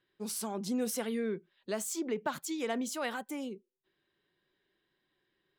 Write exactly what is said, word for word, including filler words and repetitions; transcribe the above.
On sent, dis-nous sérieux. La cible est partie et la mission est ratée.